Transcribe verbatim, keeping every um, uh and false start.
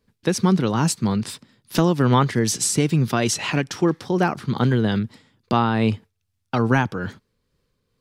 This month or last month, fellow Vermonters saving Vice had a tour pulled out from under them by a rapper.